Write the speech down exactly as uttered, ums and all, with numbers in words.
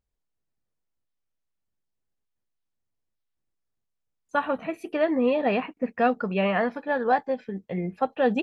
صح، وتحسي كده ان هي ريحت الكوكب. يعني انا فاكره الوقت في الفتره دي